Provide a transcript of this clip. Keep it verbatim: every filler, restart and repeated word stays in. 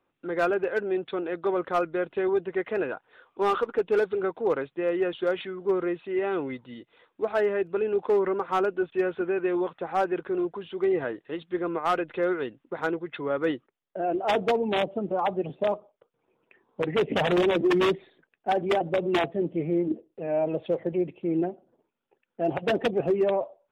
magaalada Edmonton ee gobolka Alberta ee waddanka Canada oo khadka telefoonka ku wareystay ayaa su'aashii ugu horeysay aan weydiiyay waxay ahayd bal inuu ka warramo xaaladda siyaasadeed ee waqti xaadirkan uu ku sugan yahay xisbiga mucaaradka ee ucid waxaanu ku jawaabay aad baad u mahadsantahay Cabdirasaaq wargeyska xarunada news aad iyo aad baad u mahadsantihiin la soo xiriirkiina haddaan ka bixiyo